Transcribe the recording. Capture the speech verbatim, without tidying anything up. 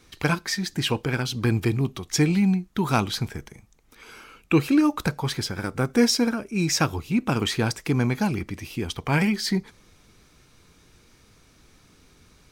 πράξεις της όπερας Μπενβενούτο Τσελίνι του Γάλλου συνθέτη. Το χίλια οκτακόσια σαράντα τέσσερα η εισαγωγή παρουσιάστηκε με μεγάλη επιτυχία στο Παρίσι